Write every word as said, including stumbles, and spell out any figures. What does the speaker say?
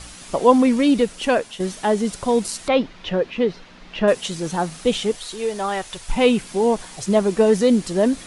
But when we read of churches as is called state churches, churches as have bishops you and I have to pay for, as never goes into them,